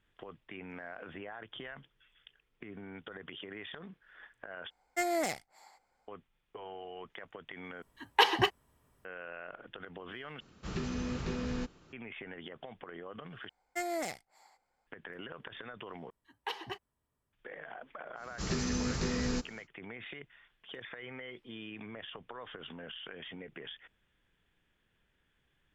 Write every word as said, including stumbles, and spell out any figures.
από την διάρκεια των επιχειρήσεων και από την, των εμποδίων κίνηση ενεργειακών προϊόντων, πετρελαίου από τα στενά του Ορμούζ. Άρα και να εκτιμήσει ποιες θα είναι οι μεσοπρόθεσμες συνέπειες.